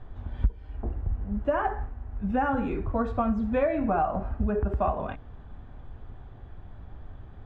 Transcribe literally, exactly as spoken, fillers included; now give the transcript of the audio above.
That value corresponds very well with the following.